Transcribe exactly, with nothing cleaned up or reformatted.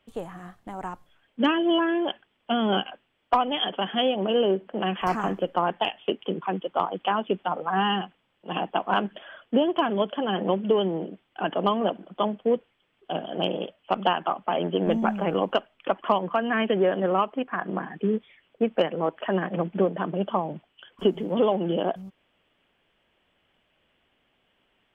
พี่เก๋คะแนวรับด้านล่างเอ่อตอนนี้อาจจะให้ยังไม่ลึกนะคะพันเจ็ดร้อยแปดสิบถึงพันเจ็ดร้อยเก้าสิบดอลลาร์นะคะแต่ว่าเรื่องการลดขนาดงบดุลอาจจะต้องแบบต้องพูดในสัปดาห์ต่อไปจริงๆเป็นปัจจัยลบกับกับทองค่อนข้างจะเยอะในรอบที่ผ่านมาที่ที่เปิดลดขนาดงบดุลทำให้ทองถือว่าลงเยอะ